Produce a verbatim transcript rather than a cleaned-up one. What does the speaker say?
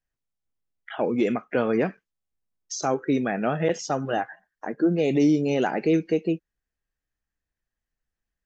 Hậu duệ mặt trời á, sau khi mà nói hết xong là Hải cứ nghe đi nghe lại cái cái cái